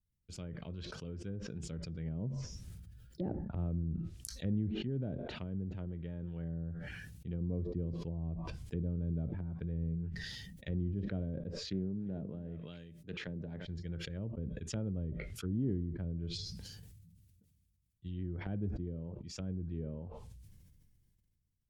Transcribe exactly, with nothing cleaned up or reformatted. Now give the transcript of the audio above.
just like, I'll just close this and start something else. Yeah. Um, and you hear that time and time again where, you know, most deals flop, they don't end up happening, and you just got to assume that like, like the transaction's going to fail. But it sounded like for you, you kind of just, you had this deal, you signed the deal,